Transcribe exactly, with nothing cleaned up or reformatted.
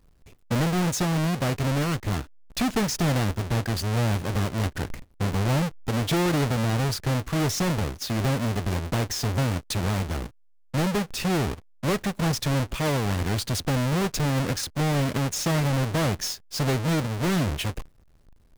The number one selling e-bike in America. Two things stand out that bikers love about electric. Number one, the majority of the models come pre-assembled, so you don't need to be a bike savant to ride them. Number two, electric wants to empower riders to spend more time exploring outside on their bikes, so they've made range a